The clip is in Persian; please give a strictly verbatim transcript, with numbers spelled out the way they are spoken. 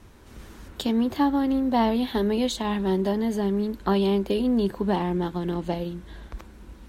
که می توانیم برای همه شهروندان زمین آینده‌ای نیکو به ارمغان آوریم.